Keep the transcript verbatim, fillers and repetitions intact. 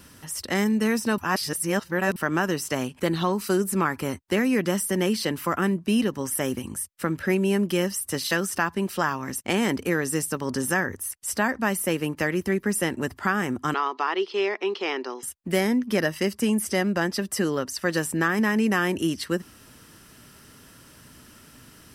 And there's no deal for Mother's Day than Whole Foods Market. They're your destination for unbeatable savings. From premium gifts to show-stopping flowers and irresistible desserts. Start by saving thirty-three percent with Prime on all body care and candles. Then get a fifteen-stem bunch of tulips for just nine ninety-nine each with